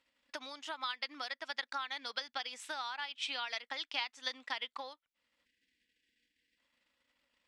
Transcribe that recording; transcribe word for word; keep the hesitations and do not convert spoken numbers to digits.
மூன்றாம் ஆண்டின் மருத்துவத்திற்கான நோபல் பரிசு ஆராய்ச்சியாளர்கள் கேட்லின் கரிக்கோ